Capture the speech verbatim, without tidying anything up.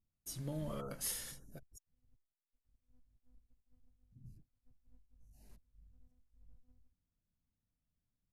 Effectivement, euh,